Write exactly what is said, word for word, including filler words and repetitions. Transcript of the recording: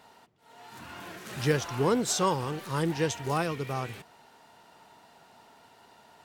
Just one song, I'm Just Wild About It.